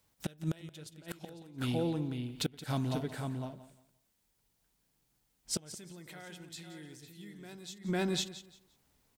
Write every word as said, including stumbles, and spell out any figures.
that may just be calling me, calling me to become love. To become love. So my simple encouragement to you is if you manage, manage